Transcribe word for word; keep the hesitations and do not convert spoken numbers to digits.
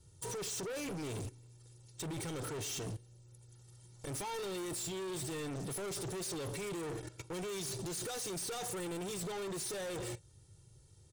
persuade me to become a Christian. And finally, it's used in the first epistle of Peter when he's discussing suffering, and he's going to say,